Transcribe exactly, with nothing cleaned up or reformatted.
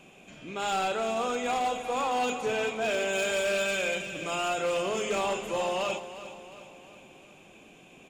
مرو یا فاطمه مرو یا فاطمه